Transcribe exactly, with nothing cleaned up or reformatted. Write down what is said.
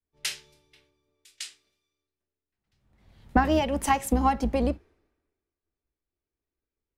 Maria, du zeigst mir heute die beliebten